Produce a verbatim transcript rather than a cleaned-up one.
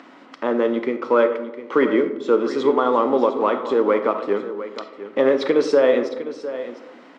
and then you can click preview. So this is what my alarm will look like to wake up to. And it's going to say,